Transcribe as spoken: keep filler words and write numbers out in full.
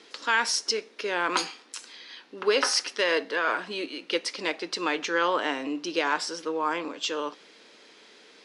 plastic um, whisk that uh, you, it gets connected to my drill and degasses the wine, which will